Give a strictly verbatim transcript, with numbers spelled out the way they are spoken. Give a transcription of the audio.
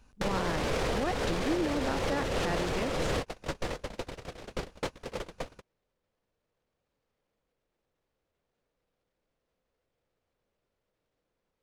Why, what do you know about that, Patty Dix?